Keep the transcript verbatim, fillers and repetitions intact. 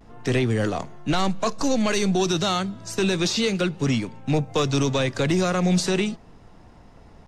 திரை விழலாம். நாம் பக்குவம் அடையும் போதுதான் சில விஷயங்கள் புரியும். முப்பது ரூபாய் கடிகாரமும் சரி,